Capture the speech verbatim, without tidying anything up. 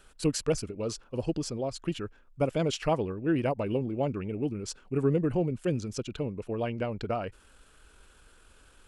So expressive it was, of a hopeless and lost creature, that a famished traveler, wearied out by lonely wandering in a wilderness, would have remembered home and friends in such a tone before lying down to die.